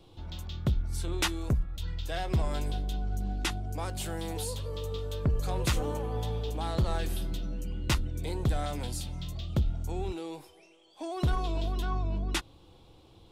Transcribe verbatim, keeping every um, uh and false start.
To you, that money, my dreams come true, my life in diamonds. Who knew? Who knew? Who knew?